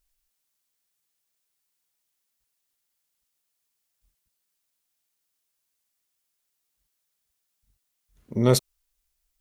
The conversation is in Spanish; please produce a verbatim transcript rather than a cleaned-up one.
No es